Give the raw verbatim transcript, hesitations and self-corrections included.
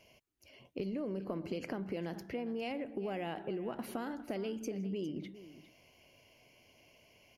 Illum ikompli l-Kampjonat Premier wara l-waqfa tal-Għid il-Kbir.